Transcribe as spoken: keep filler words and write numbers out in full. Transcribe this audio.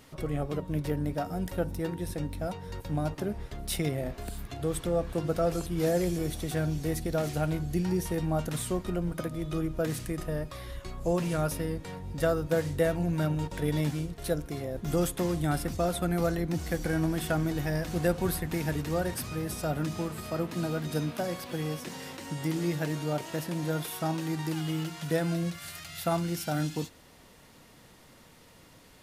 तो यहाँ पर अपनी जर्नी का अंत करती है। उनकी संख्या मात्र छः है। दोस्तों आपको बता दूं कि यह रेलवे स्टेशन देश की राजधानी दिल्ली से मात्र सौ किलोमीटर की दूरी पर स्थित है और यहाँ से ज़्यादातर डेमू मेमू ट्रेनें ही चलती है। दोस्तों यहाँ से पास होने वाली मुख्य ट्रेनों में शामिल है उदयपुर सिटी हरिद्वार एक्सप्रेस, सहारनपुर फरूख नगर जनता express, Delhi Haridwar passenger, Shamli Delhi DEMU, Shamli Saharanpur